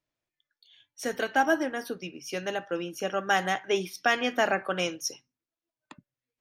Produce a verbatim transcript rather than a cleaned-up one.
Se trataba de una subdivisión de la provincia romana de Hispania Tarraconense.